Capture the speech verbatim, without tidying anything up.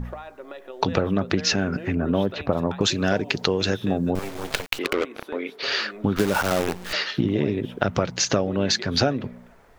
comprar una pizza en la noche para no cocinar y que todo sea como muy, muy tranquilo, muy, muy relajado. Y eh, aparte está uno descansando.